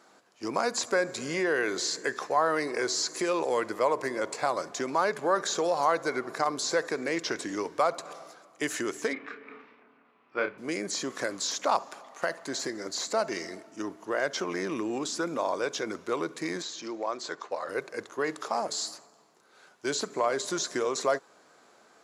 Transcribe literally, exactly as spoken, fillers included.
You might spend years acquiring a skill or developing a talent. You might work so hard that it becomes second nature to you. But if you think that means you can stop practicing and studying, you gradually lose the knowledge and abilities you once acquired at great cost. This applies to skills like